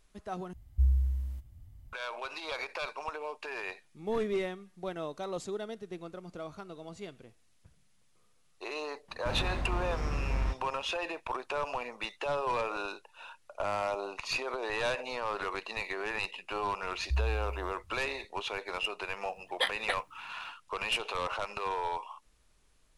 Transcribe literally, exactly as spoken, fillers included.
¿Cómo estás? Bueno. Hola, buen día, ¿qué tal? ¿Cómo les va a ustedes? Muy bien. Bueno, Carlos, seguramente te encontramos trabajando como siempre. Eh, ayer estuve en Buenos Aires porque estábamos invitados al, al cierre de año de lo que tiene que ver el Instituto Universitario de River Plate. Vos sabés que nosotros tenemos un convenio con ellos trabajando